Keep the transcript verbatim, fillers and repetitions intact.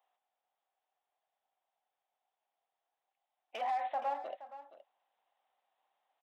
Bir her sabah sabah